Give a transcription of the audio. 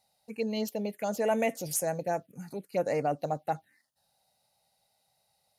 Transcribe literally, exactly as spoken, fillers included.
niistä, mitkä on siellä metsässä ja mitä tutkijat ei välttämättä